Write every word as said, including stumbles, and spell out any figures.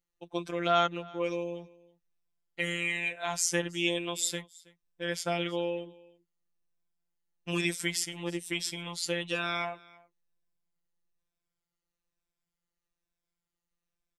controlar, no puedo eh, hacer bien, no sé. Es algo muy difícil, muy difícil, no sé, ya